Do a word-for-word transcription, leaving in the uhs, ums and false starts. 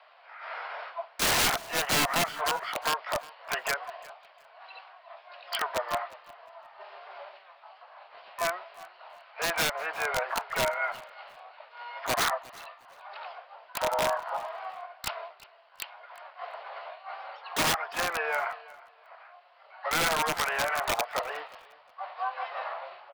يجعلها شروط شطرتها degan cobalah in ciidan ciideeda ay ku gaaraan farxad barwaaqo waxaan rajaynayaa walaaha uga baryaa inaan noqoto ciid